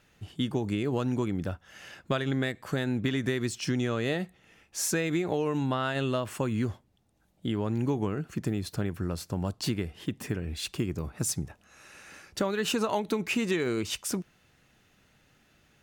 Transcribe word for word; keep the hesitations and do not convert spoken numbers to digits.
이 곡이 원곡입니다. 마릴린 맥코, 빌리 데이비스 주니어의 Saving All My Love For You. 이 원곡을 휘트니 휴스턴이 불러서 더 멋지게 히트를 시키기도 했습니다. 자, 오늘의 시사 엉뚱 퀴즈. 식습